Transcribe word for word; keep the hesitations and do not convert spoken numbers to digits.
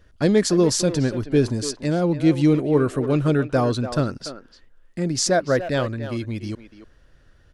I mix a little sentiment with business, and I will give you an order for one hundred thousand tons. And he sat right down and gave me the order.